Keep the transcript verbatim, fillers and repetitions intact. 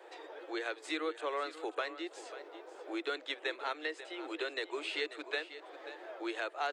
We have zero tolerance for bandits. We don't give them amnesty. We don't negotiate with them. We have